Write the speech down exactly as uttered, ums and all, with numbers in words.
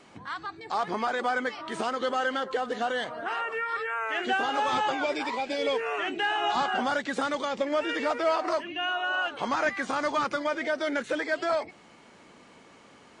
आप अपने आप हमारे बारे में, किसानों के बारे में आप क्या दिखा रहे हैं? किसानों को आतंकवादी दिखाते हैं लोग। आप हमारे किसानों को आतंकवादी दिखाते हो। आप लोग हमारे किसानों को आतंकवादी कहते हो, नक्सली कहते हो।